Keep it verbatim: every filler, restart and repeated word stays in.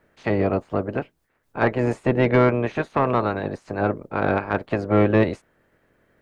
şey yaratılabilir. Herkes istediği görünüşe sonradan erişsin. Her, herkes böyle